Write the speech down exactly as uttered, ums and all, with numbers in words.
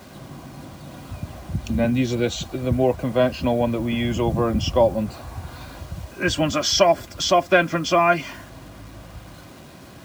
And then these are this, the more conventional one that we use over in Scotland. This one's a soft, soft entrance eye.